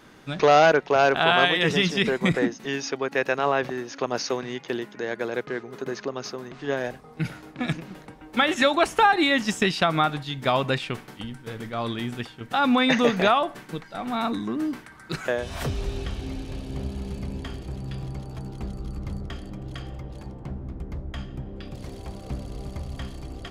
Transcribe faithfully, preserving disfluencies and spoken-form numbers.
Né? Claro, claro. Pô, mas muita gente, gente me pergunta isso. Isso, eu botei até na live exclamação Nick ali, que daí a galera pergunta da exclamação Nick, já era. Mas eu gostaria de ser chamado de Gal da Shopee, velho. Gaulês da Shopee. Tamanho do Gal, pô, tá maluco. É.